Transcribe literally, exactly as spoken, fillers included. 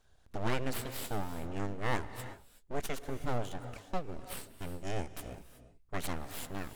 The whiteness of soil in young growth, which is composed of colors and deity, was in the snow.